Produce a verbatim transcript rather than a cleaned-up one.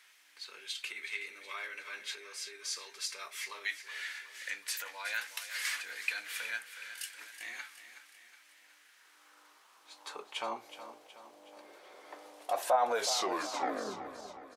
So just keep heating the wire and eventually you'll see the solder start flowing into the wire. Do it again for you. Yeah. Just touch on. I found this so cool.